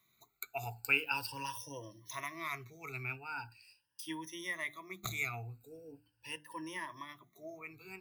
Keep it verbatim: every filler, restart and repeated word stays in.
ออกไปเอาโทรโข่งพนักงานพูดเลยไหมว่าคิวที่อะไรก็ไม่เกี่ยวกูเพชรคนเนี้ยมากับกูเป็นเพื่อน